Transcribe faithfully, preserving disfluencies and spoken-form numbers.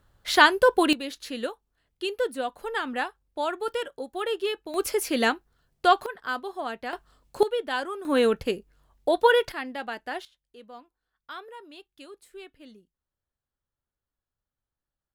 শান্ত পরিবেশ ছিল, কিন্তু যখন আমরা পর্বতের ওপরে গিয়ে পৌঁছেছিলাম তখন আবহাওয়াটা খুবই দারুণ হয়ে ওঠে, ওপরে ঠাণ্ডা বাতাস এবং আমরা মেঘকেও ছুঁয়ে ফেলি।